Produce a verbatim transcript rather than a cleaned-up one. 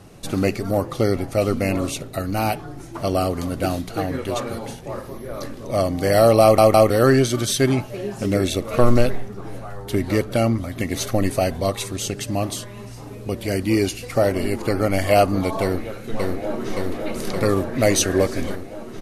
To make it more clear that feather banners are not allowed in the downtown districts. Um, they are allowed out, out areas of the city, and there's a permit to get them. I think it's twenty-five bucks for six months. But the idea is to try to, if they're going to have them, that they're they're they're, they're nicer looking.